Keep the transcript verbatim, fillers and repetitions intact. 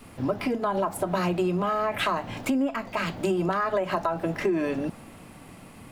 เมื่อคืนนอนหลับสบายดีมากค่ะที่นี่อากาศดีมากเลยค่ะตอนกลางคืน